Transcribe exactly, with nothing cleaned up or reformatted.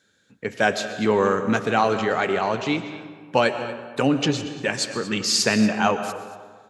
if that's your methodology or ideology, but don't just desperately send out